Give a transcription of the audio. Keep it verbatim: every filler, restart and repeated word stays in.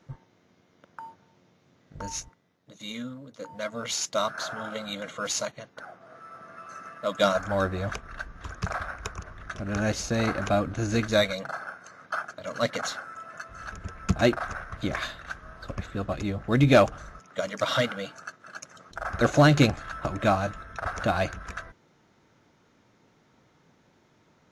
This view that never stops moving even for a second. Oh god, more of you. What did I say about the zigzagging? I don't like it. I... yeah. That's what I feel about you. Where'd you go? God, you're behind me. They're flanking. Oh god. Die.